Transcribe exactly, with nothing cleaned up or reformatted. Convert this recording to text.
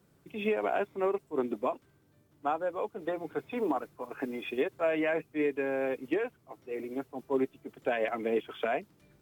Ik is hier hebben uitgenodigd voor een debat. Maar we hebben ook een democratiemarkt georganiseerd, waar juist weer de jeugdafdelingen van politieke partijen aanwezig zijn.